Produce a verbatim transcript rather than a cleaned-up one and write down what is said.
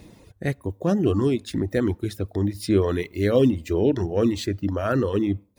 Ecco, quando noi ci mettiamo in questa condizione e ogni giorno, ogni settimana, ogni